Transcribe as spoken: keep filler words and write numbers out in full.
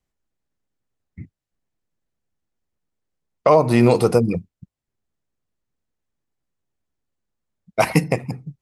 اه، دي نقطة تانية.